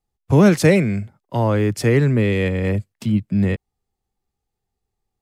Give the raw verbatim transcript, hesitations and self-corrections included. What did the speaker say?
på altanen og øh, tale med øh, dine